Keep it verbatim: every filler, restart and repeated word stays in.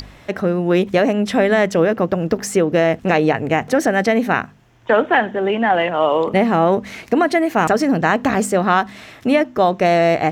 佢會有興趣咧做一個棟篤笑嘅藝人嘅。早晨啊 Jennifer。早晨 Selena 你好。你好。咁啊 Jennifer，首先同大家介紹下呢一個嘅誒